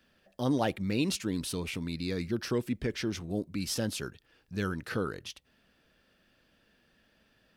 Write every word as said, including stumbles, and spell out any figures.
Unlike mainstream social media, your trophy pictures won't be censored. They're encouraged.